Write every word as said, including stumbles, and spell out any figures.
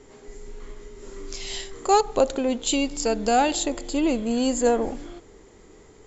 как подключиться дальше к телевизору